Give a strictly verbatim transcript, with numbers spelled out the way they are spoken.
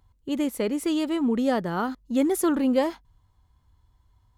இதை சரி செய்யவே முடியாதா? என்ன சொல்றீங்க?